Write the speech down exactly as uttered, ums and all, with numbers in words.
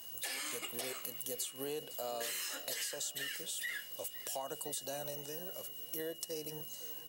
It, rid, it gets rid of excess mucus, of particles down in there, of irritating